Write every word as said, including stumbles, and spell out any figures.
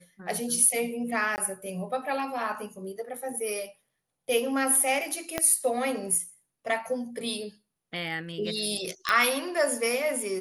Uhum. A gente serve em casa, tem roupa para lavar, tem comida para fazer, tem uma série de questões para cumprir. É, amiga. E ainda às vezes